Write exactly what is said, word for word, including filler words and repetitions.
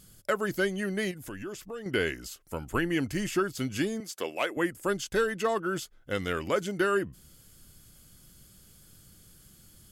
Everything you need for your spring days, from premium t-shirts and jeans to lightweight French terry joggers and their legendary